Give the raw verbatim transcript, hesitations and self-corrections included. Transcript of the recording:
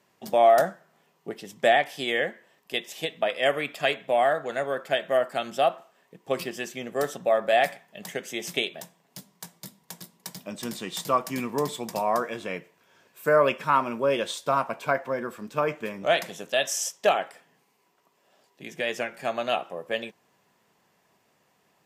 bar, which is back here, gets hit by every tight bar. Whenever a tight bar comes up, it pushes this universal bar back and trips the escapement. And since a stuck universal bar is a fairly common way to stop a typewriter from typing... Right, because if that's stuck, these guys aren't coming up, or if any...